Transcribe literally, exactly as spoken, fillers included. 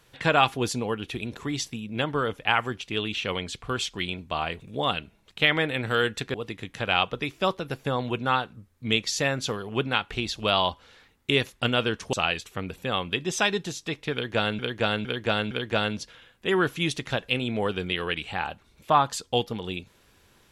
Cutoff was in order to increase the number of average daily showings per screen by one. Cameron and Hurd took what they could cut out, but they felt that the film would not make sense or it would not pace well if another twelve-sized from the film. They decided to stick to their gun, their gun, their gun, their guns. They refused to cut any more than they already had. Fox ultimately